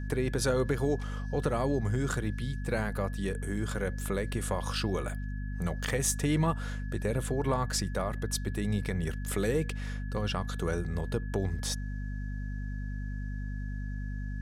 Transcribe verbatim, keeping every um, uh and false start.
betrieben sollen bekommen oder auch um höhere Beiträge an die höheren Pflegefachschulen. Noch kein Thema. Bei dieser Vorlage sind die Arbeitsbedingungen in der Pflege. Da ist aktuell noch der Bund